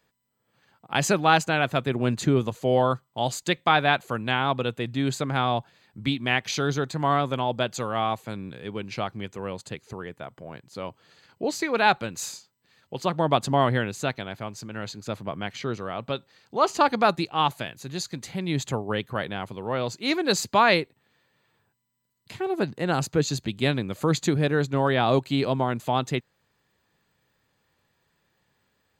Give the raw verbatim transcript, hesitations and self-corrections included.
I said last night I thought they'd win two of the four. I'll stick by that for now, but if they do somehow beat Max Scherzer tomorrow, then all bets are off, and it wouldn't shock me if the Royals take three at that point. So we'll see what happens. We'll talk more about tomorrow here in a second. I found some interesting stuff about Max Scherzer out. But let's talk about the offense. It just continues to rake right now for the Royals, even despite kind of an inauspicious beginning. The first two hitters, Nori Aoki, Omar Infante.